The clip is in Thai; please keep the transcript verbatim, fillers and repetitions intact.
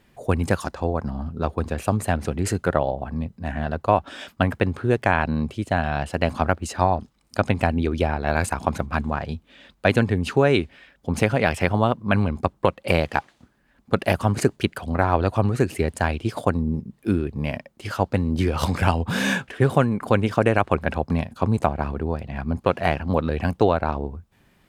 ควรที่จะขอโทษเนาะเราควรจะซ่อมแซมส่วนที่สึกหรอเนี่ยนะครับแล้วก็มันก็เป็นเพื่อการที่จะแสดงความรับผิดชอบก็เป็นการเยียวยาและรักษาความสัมพันธ์ไว้ไปจนถึงช่วยผมใช้เขาอยากใช้คำว่ามันเหมือนปลดแอกอะปลดแอกความรู้สึกผิดของเราและความรู้สึกเสียใจที่คนอื่นเนี่ยที่เขาเป็นเหยื่อของเราหรือคนคนที่เขาได้รับผลกระทบเนี่ยเขามีต่อเราด้วยนะครับมันปลดแอกทั้งหมดเลยทั้งตัวเรา